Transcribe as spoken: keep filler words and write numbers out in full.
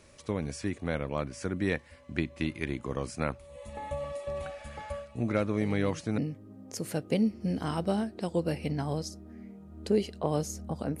poštovanje svih mera vlade Srbije biti rigorozna. U gradovima i opštinama zu verbinden, aber darüber hinaus durchaus auch im